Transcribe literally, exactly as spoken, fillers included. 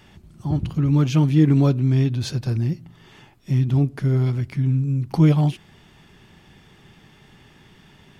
entre le mois de janvier et le mois de mai de cette année, et donc euh, avec une cohérence.